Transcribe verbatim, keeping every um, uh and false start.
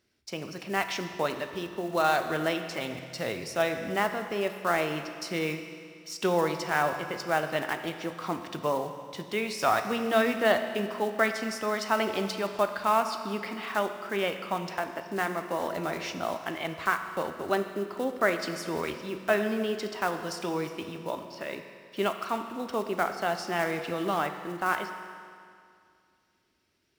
It was a connection point that people were relating to. So never be afraid to storytell if it's relevant and if you're comfortable to do so. We know that incorporating storytelling into your podcast, you can help create content that's memorable, emotional, and impactful. But when incorporating stories, you only need to tell the stories that you want to. If you're not comfortable talking about a certain area of your life, then that is